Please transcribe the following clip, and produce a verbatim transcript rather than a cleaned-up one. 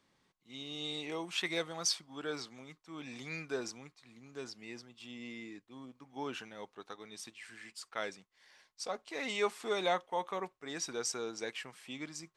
E eu cheguei a ver umas figuras muito lindas, muito lindas mesmo, de do, do Gojo, né? O protagonista de Jujutsu Kaisen. Só que aí eu fui olhar qual que era o preço dessas action figures e,